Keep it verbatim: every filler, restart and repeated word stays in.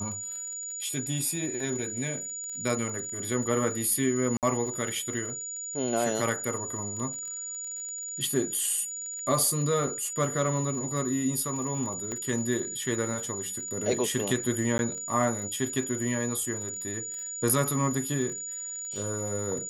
İşte D C evreninden örnek vereceğim. Galiba D C ve Marvel'ı karıştırıyor. Hı, İşte aynen. karakter bakımından. İşte aslında süper kahramanların o kadar iyi insanlar olmadığı, kendi şeylerine çalıştıkları, Egosu. şirket ve dünyayı aynen şirket ve dünyayı nasıl yönettiği ve zaten oradaki e,